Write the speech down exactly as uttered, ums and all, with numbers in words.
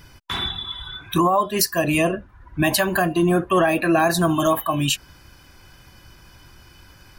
Throughout his career, Mecham continued to write a large number of commissions.